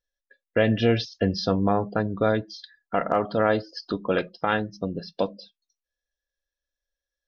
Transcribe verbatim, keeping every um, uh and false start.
Rangers and some mountain guides are authorized to collect fines on the spot.